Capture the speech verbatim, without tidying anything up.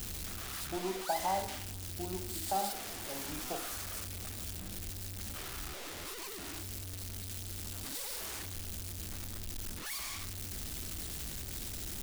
pulut tahan, pulut hitam, dan ripok.